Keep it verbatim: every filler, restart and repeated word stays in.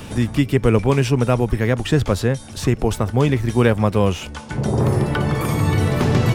Δική και Πελοπόννησου μετά από πυρκαγιά που ξέσπασε σε υποσταθμό ηλεκτρικού ρεύματος.